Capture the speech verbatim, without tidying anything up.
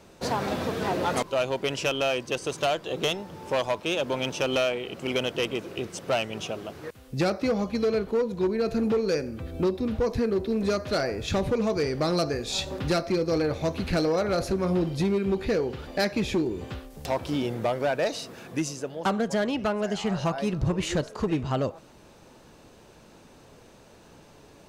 সামনে খুব ভালো তো আই হোপ ইনশাআল্লাহ it's just a start again for hockey এবং ইনশাআল্লাহ it will gonna take it's prime ইনশাআল্লাহ জাতীয় হকি দলের কোচ গোবিনাথন বললেন নতুন পথে নতুন যাত্রায় সফল হবে বাংলাদেশ জাতীয় দলের হকি খেলোয়াড় রাসেল মাহমুদ জিমির মুখেও একই সুর hockey in Bangladesh this is the most আমরা জানি বাংলাদেশের হকির ভবিষ্যৎ খুবই ভালো